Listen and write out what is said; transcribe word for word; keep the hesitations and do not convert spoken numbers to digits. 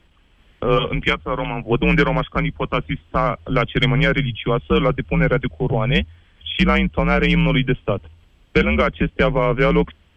uh, în piața Roman Vodă, unde romașcanii pot asista la ceremonia religioasă, la depunerea de coroane și la intonarea imnului de stat. Pe lângă acestea va avea loc